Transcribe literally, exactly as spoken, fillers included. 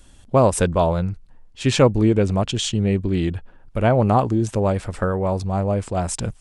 Well, said Balin, she shall bleed as much as she may bleed, but I will not lose the life of her whiles my life lasteth.